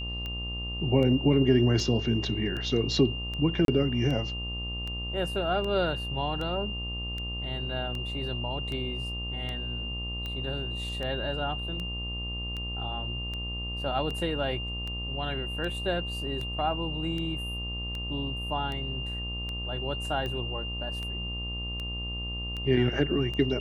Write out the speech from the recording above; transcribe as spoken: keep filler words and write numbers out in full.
what I'm what I'm getting myself into here. So so what kind of dog do you have? Yeah, so I have a small dog, and um, she's a Maltese, and she doesn't shed as often. Um, so I would say like one of your first steps is probably find like what size would work best for you. Yeah, you know, I hadn't really given that